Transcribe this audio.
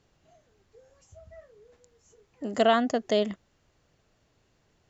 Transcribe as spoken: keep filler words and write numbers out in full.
гранд отель